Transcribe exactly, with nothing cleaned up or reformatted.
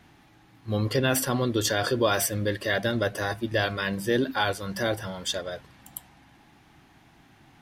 ممکن است همان دوچرخه با اسمبل کردن و تحویل در منزل ارزانتر تمام شود.